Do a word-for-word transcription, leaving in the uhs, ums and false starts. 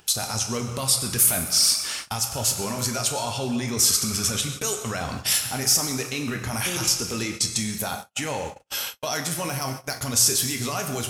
as robust a defence as possible. And obviously that's what our whole legal system is essentially built around. And it's something that Ingrid kind of has to believe to do that job. But I just wonder how that kind of sits with you, because I've always